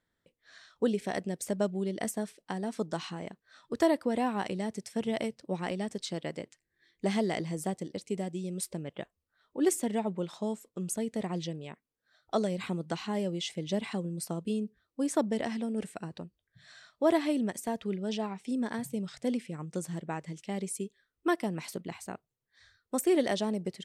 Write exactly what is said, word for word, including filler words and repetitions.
واللي فقدنا بسببه للأسف آلاف الضحايا، وترك وراه عائلات تفرقت وعائلات تشردت. لهلأ الهزات الارتدادية مستمرة، ولسه الرعب والخوف مسيطر على الجميع. الله يرحم الضحايا ويشفي الجرحى والمصابين ويصبر أهلهم ورفقاتهم. ورا هاي المأساة والوجع في مآسي مختلفة عم تظهر بعد هالكارثة ما كان محسوب لحساب. مصير الأجانب بتركيا